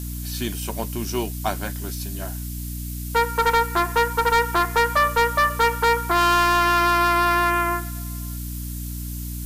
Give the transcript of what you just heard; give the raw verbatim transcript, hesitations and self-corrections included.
s'ils seront toujours avec le Seigneur.